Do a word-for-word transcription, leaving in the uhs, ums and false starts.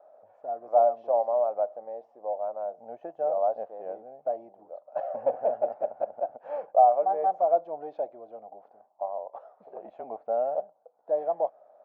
و شام هم البته مرسی واقعا از نوش جان خیلی بعید بود. به هر حال من فقط جمله شکیبا جانو گفتم. آها ایشون گفتن دقیقاً با